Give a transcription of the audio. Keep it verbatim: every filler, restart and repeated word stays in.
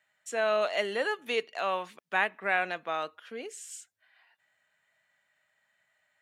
So, a little bit of background about Chris.